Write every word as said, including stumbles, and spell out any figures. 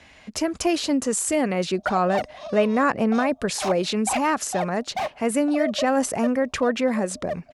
Temptation to sin, as you call it, lay not in my persuasions half so much as in your jealous anger toward your husband.